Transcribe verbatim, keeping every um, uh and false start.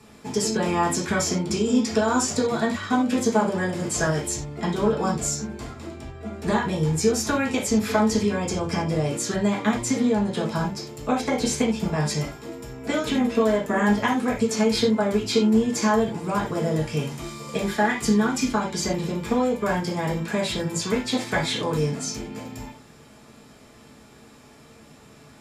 Display ads across Indeed, Glassdoor and hundreds of other relevant sites, and all at once. That means your story gets in front of your ideal candidates when they're actively on the job hunt, or if they're just thinking about it. Build your employer brand and reputation by reaching new talent right where they're looking. In fact, ninety-five percent of employer branding ad impressions reach a fresh audience.